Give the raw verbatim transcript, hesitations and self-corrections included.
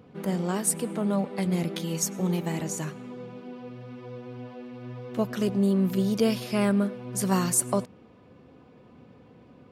té láskyplnou energii z univerza. Poklidným výdechem z vás od